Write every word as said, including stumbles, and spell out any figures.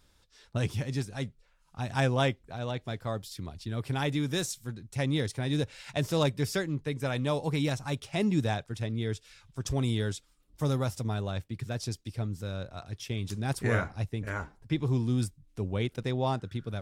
Like I just, I, I, I like, I like my carbs too much. You know, can I do this for ten years? Can I do that? And so like, there's certain things that I know, okay, yes, I can do that for ten years, for twenty years, for the rest of my life, because that just becomes a, a change. And that's where yeah, I think yeah. the people who lose the weight that they want, the people that